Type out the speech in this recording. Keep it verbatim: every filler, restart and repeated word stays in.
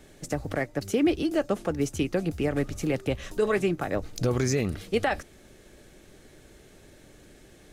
В гостях у проекта «В теме» и готов подвести итоги первой пятилетки. Добрый день, Павел. Добрый день. Итак,